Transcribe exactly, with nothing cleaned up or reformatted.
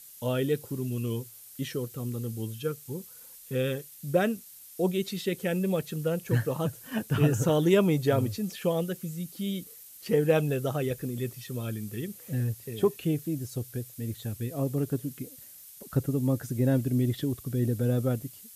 aile kurumunu, iş ortamlarını bozacak bu. Ee, ben o geçişe kendim açımdan çok rahat e, sağlayamayacağım için şu anda fiziki çevremle daha yakın iletişim halindeyim. Evet. evet. Çok keyifliydi sohbet Melikşah Bey. Albora Katılım Bankası Genel Müdürü Melikşah Utku Bey ile beraberdik.